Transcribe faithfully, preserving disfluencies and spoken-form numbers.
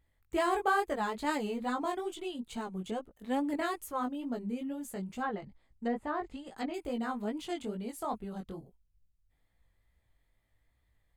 ત્યારબાદ રાજાએ રામાનુજની ઈચ્છા મુજબ રંગનાથસ્વામી મંદિરનું સંચાલન દસારથી અને તેના વંશજોને સોંપ્યું હતું.